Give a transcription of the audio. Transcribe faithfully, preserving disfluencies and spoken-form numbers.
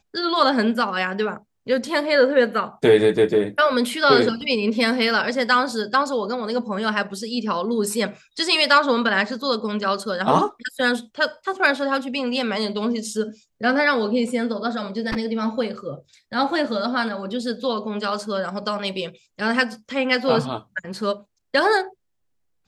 日落的很早呀，对吧？就天黑的特别早。对对对对当我们去到的时候对，就已经天黑了，而且当时当时我跟我那个朋友还不是一条路线，就是因为当时我们本来是坐的公交车，然后他啊，虽然他他突然说他要去便利店买点东西吃，然后他让我可以先走，到时候我们就在那个地方汇合。然后汇合的话呢，我就是坐了公交车，然后到那边，然后他他应该坐的是啊哈，缆车，然后呢。